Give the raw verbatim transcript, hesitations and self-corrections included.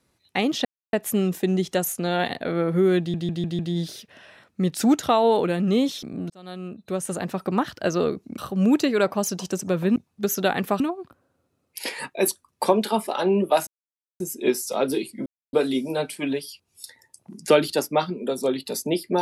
einschätzen, finde ich das eine äh, Höhe, die, die, die, die, die ich mir zutraue oder nicht, sondern du hast das einfach gemacht. Also mutig oder kostet dich das Überwinden? Bist du da einfach nur? Es kommt drauf an, was es ist. Also ich überlege natürlich, soll ich das machen oder soll ich das nicht machen?